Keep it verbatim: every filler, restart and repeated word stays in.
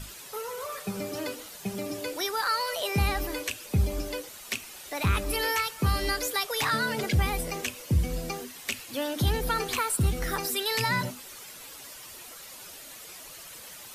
We were only eleven, but acting like grown-ups, like we are in the present. Drinking from plastic cups, singing love.